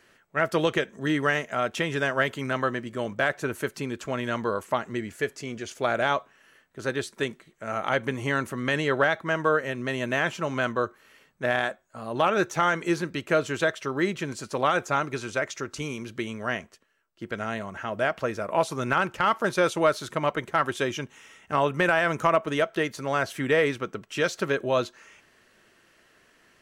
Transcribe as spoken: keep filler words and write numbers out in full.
We're going to have to look at re-rank, uh, changing that ranking number, maybe going back to the fifteen to twenty number, or fi- maybe fifteen just flat out, because I just think uh, I've been hearing from many a R A C member and many a national member that uh, a lot of the time isn't because there's extra regions. It's a lot of time because there's extra teams being ranked. Keep an eye on how that plays out. Also, the non-conference S O S has come up in conversation, and I'll admit I haven't caught up with the updates in the last few days, but the gist of it was